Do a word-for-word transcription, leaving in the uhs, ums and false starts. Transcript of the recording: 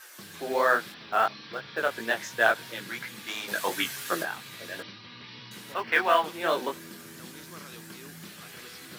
for, uh, let's set up the next step and reconvene a week from now. And then, okay, well, you know, look.